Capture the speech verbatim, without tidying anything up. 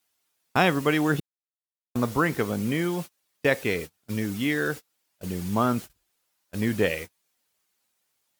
Hi, everybody. We're here on the brink of a new decade, a new year, a new month, a new day.